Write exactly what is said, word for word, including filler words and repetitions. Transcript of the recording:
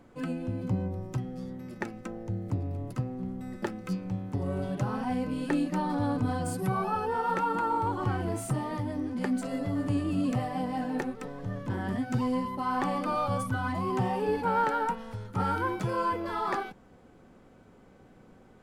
Would I become a swallow, I'd ascend into the air, and if I lost my labor,